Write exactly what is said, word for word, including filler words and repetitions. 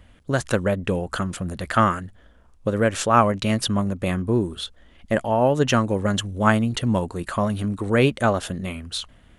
Let the red dole come from the Deccan, or the red flower dance among the bamboos, and all the jungle runs whining to Mowgli, calling him great elephant names.